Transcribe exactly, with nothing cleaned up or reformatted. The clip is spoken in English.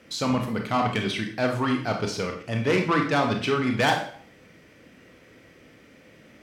someone from the comic industry every episode, and they break down the journey that